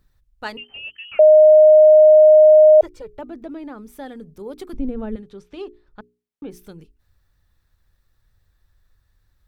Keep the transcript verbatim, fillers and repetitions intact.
పని చట్టబద్ధమైన అంశాలను దోచుకు తినేవాళ్ళను చూస్తే అసహ్యం వేస్తుంది.